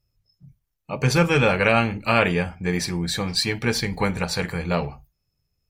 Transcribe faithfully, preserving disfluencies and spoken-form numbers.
A pesar de la gran área de distribución siempre se encuentra cerca del agua.